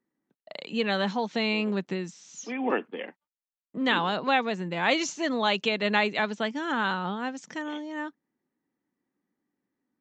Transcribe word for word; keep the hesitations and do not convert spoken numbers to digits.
you know, the whole thing with his... We weren't there. No, I, I wasn't there. I just didn't like it. And I, I was like, oh, I was kind of, you know...